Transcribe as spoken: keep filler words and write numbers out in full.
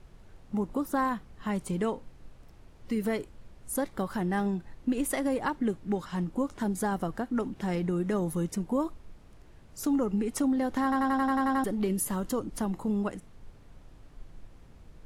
Một quốc gia, hai chế độ. Tuy vậy, rất có khả năng Mỹ sẽ gây áp lực buộc Hàn Quốc tham gia vào các động thái đối đầu với Trung Quốc. Xung đột Mỹ-Trung leo thang dẫn đến xáo trộn trong khung ngoại